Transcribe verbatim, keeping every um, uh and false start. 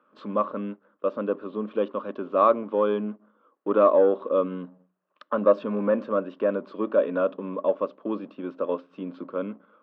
zu machen, was man der Person vielleicht noch hätte sagen wollen oder auch ähm, an was für Momente man sich gerne zurückerinnert, um auch was Positives daraus ziehen zu können.